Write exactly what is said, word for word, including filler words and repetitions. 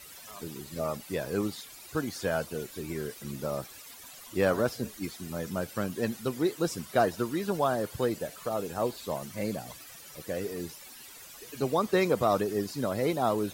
It was, uh, yeah, it was pretty sad to, to hear it. And, uh, yeah, rest in peace, my, my friend. And the re- listen, guys, the reason why I played that Crowded House song, Hey Now, okay, is the one thing about it is, you know, Hey Now is